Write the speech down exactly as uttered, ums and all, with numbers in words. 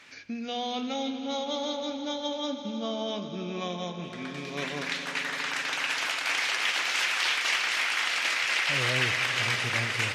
La la la la la la la. Hey, hey, danke, danke.